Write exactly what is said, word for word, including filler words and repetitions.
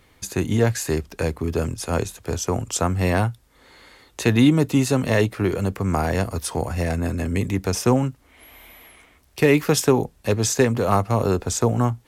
i accept af guddommens højeste person som herre. Til lige med de, som er i kløerne på Maya og tror, herren er en almindelig person, kan ikke forstå, at bestemte ophøjede personer